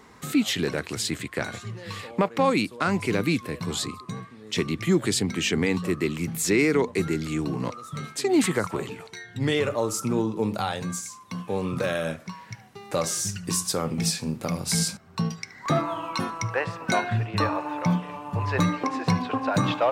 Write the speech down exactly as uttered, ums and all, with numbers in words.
difficile da classificare. Ma poi anche la vita è così. C'è di più che semplicemente degli zero e degli uno. Significa quello. Mehr als null und eins. Und äh, das ist so ein bisschen das. Besten Dank für Ihre Anfrage. Unsere Dienste sind zurzeit stark.